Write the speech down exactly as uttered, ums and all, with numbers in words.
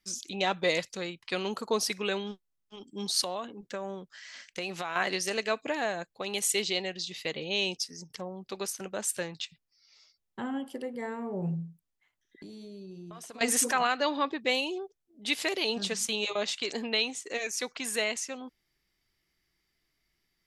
em aberto aí, porque eu nunca consigo ler um, um só, então tem vários. É legal para conhecer gêneros diferentes, então tô gostando bastante. Ah, que legal. E Nossa, qual mas que eu... escalada é um hobby bem diferente, assim. Eu acho que nem se eh, se eu quisesse, eu não